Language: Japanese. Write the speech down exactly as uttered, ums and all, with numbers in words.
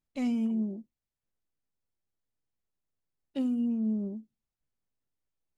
ええ、ええ、